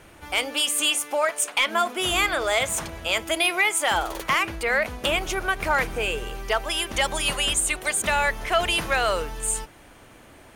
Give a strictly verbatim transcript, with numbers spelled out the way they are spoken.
N B C Sports M L B analyst Anthony Rizzo, actor Andrew McCarthy, W W E superstar Cody Rhodes.